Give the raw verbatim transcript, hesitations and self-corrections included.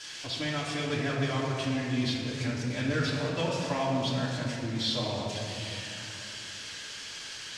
Else may not feel they have the opportunities and that kind of thing. And there's those problems in our country we solved.